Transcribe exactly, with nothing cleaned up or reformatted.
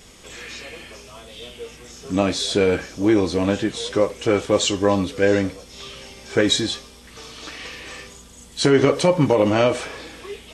Nice uh, wheels on it. It's got uh, phosphor bronze bearing faces. So we've got top and bottom half,